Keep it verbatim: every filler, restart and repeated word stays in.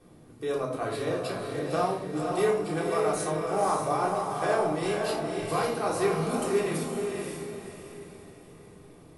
pela tragédia. Então, o termo de reparação com a Vale realmente vai trazer muito benefício.